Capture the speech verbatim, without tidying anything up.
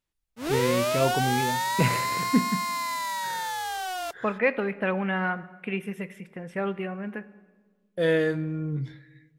¿Qué, qué hago con mi vida? ¿Por qué? ¿Tuviste alguna crisis existencial últimamente? Em,